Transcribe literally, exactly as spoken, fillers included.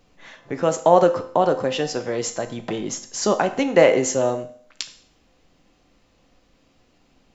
because all the all the questions are very study based. So I think that is um